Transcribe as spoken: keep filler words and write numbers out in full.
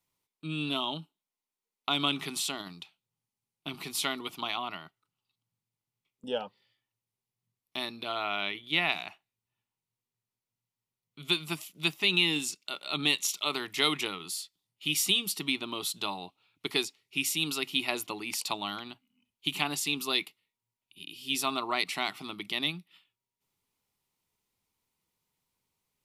No, I'm unconcerned. I'm concerned with my honor. Yeah. And, uh, yeah. The, the, the thing is, uh, amidst other JoJos, he seems to be the most dull, because he seems like he has the least to learn. He kind of seems like he's on the right track from the beginning.